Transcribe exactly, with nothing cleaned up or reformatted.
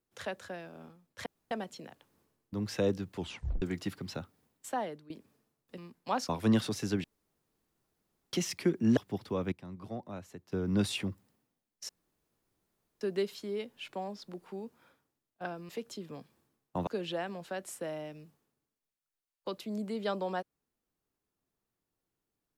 très, très, euh, très, très matinale. Donc ça aide pour des objectifs comme ça? Ça aide, oui. Et moi, ce... Alors, revenir sur ces objectifs. Qu'est-ce que l'art pour toi, avec un grand A, cette notion? Se défier, je pense, beaucoup. Euh, effectivement. Va... Ce que j'aime, en fait, c'est quand une idée vient dans ma tête,